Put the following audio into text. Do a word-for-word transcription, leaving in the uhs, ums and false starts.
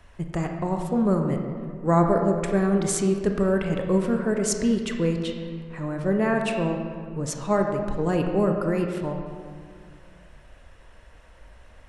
At that awful moment, Robert looked round to see if the bird had overheard a speech which, however natural, was hardly polite or grateful.